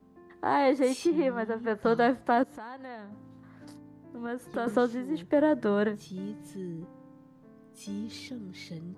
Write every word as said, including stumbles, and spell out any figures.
Ai, a gente ri, mas a pessoa deve passar, né? Numa situação desesperadora.